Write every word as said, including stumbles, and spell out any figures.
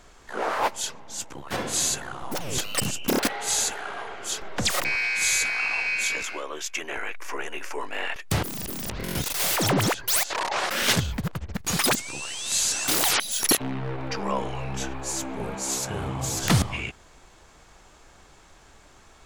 Sounds, sports sounds, sports sounds, sports sounds, as well as generic for any format. Sports sounds, sports sounds, drones, sports sounds.